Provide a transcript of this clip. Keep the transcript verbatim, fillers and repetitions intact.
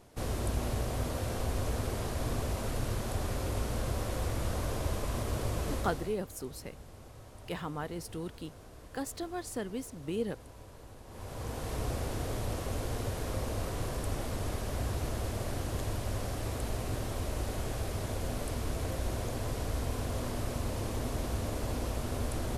قدرے افسوس ہے کہ ہمارے اسٹور کی کسٹمر سروس بے ربط